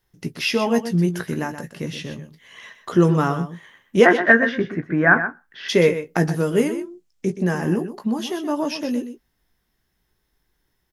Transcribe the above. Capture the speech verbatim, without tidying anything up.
תקשורת מתחילת הקשר. כלומר, יש איזושהי ציפייה שהדברים יתנהלו כמו שהם בראש שלי.